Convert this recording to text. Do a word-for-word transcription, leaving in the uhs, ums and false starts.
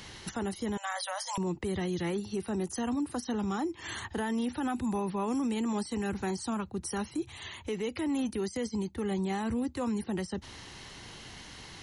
Ny fanafianana azo azy ny Montpera iray efa miatsara moa ny fahasalamany raha ny fanampim-baovao nomeny Monseigneur Vincent Rakotsafy eveka ny diocèse ny Tolagnaro teo amin'ny fandraisam